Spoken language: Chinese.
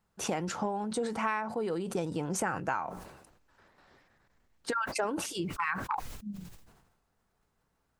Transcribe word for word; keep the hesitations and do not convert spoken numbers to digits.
填充，就是它会有一点影响到，就整体还好。